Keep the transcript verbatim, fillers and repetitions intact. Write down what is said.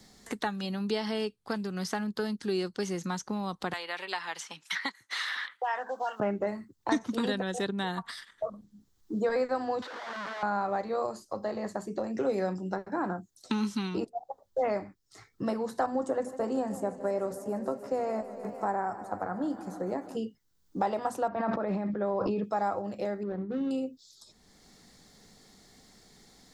Que también un viaje, cuando uno está en un todo incluido, pues es más como para ir a relajarse, Claro, totalmente. Aquí para no hacer nada. yo he ido mucho a varios hoteles así todo incluido en Punta Cana. Ujú. Y realmente me gusta mucho la experiencia, pero siento que para, o sea, para mí, que soy de aquí, vale más la pena, por ejemplo, ir para un Airbnb